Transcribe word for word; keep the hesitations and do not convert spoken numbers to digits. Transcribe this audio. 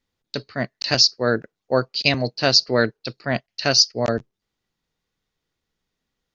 to print test word or camel test word to print test word.